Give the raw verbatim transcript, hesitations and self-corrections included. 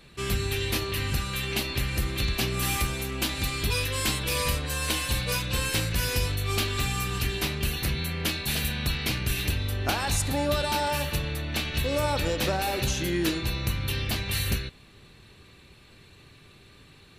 Ask me what I love about you.